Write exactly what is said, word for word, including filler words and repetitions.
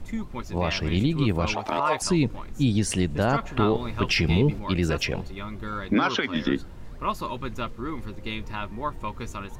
вашей религии, вашей традиции? И если да, то почему или зачем? Наших детей.